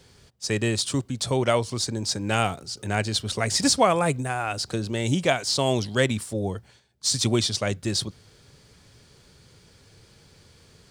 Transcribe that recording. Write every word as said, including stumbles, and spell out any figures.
say this. Truth be told, I was listening to Nas, and I just was like, see, this is why I like Nas, because, man, he got songs ready for situations like this with